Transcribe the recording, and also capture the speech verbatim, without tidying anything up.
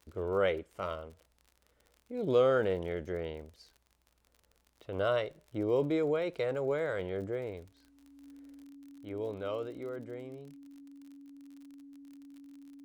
great fun. You learn in your dreams. Tonight, you will be awake and aware in your dreams. You will know that you are dreaming.